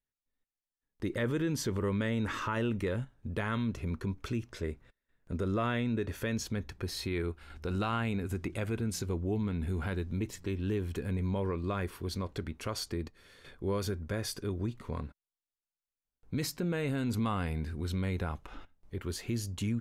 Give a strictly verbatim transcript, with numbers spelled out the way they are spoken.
The evidence of Romain Heilge damned him completely, and the line the defence meant to pursue, the line that the evidence of a woman who had admittedly lived an immoral life was not to be trusted, was at best a weak one. Mister Mahan's mind was made up. It was his duty